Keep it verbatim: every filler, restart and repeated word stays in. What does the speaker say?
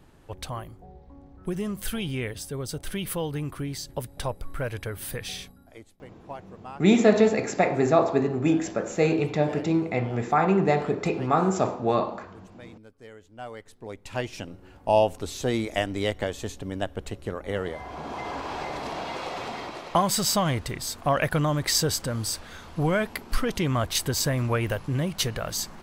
time. Within three years, there was a threefold increase of top predator fish. Researchers expect results within weeks, but say interpreting and refining them could take months of work. Which mean that there is no exploitation of the sea and the ecosystem in that particular area. Our societies, our economic systems, work pretty much the same way that nature does,